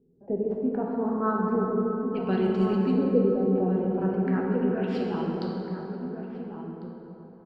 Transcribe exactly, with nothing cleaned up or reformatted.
Caratteristica forma V e pareti ripide che diventa praticabile verso l'alto.